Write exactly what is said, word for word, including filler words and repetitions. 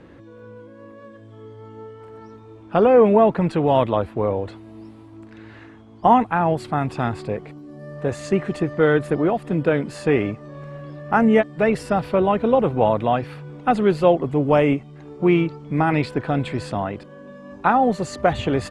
Hello and welcome to Wildlife World. Aren't owls fantastic? They're secretive birds that we often don't see, and yet they suffer, like a lot of wildlife, as a result of the way we manage the countryside. Owls are specialists